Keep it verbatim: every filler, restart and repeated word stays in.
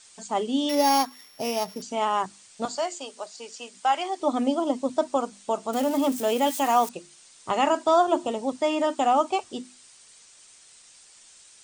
salida, eh, así sea, no sé si, pues, si, si varios de tus amigos les gusta, por, por poner un ejemplo, ir al karaoke. Agarra a todos los que les guste ir al karaoke y